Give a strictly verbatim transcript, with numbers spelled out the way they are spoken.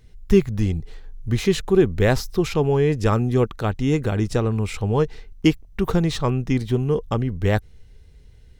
প্রত্যেক দিন, বিশেষ করে ব্যস্ত সময়ে যানজট কাটিয়ে গাড়ি চালানোর সময় একটুখানি শান্তির জন্য আমি ব্যাক